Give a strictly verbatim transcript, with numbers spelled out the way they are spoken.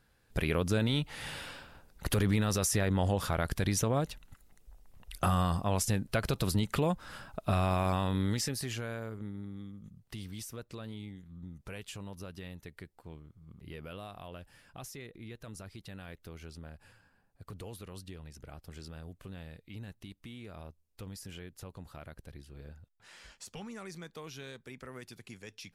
prirodzený, ktorý by nás asi aj mohol charakterizovať. A, a vlastne takto to vzniklo. A myslím si, že tých vysvetlení, prečo noc za deň, tak ako je veľa, ale asi je, je tam zachytené aj to, že sme ako dosť rozdielni s bratom, že sme úplne iné typy a to myslím, že celkom charakterizuje. Spomínali sme to, že pripravujete taký väčší